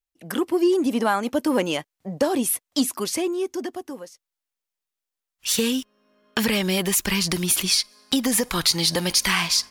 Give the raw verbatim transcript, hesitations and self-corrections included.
Групови и индивидуални пътувания. Дорис. Изкушението да пътуваш. Хей, време е да спреш да мислиш и да започнеш да мечтаеш.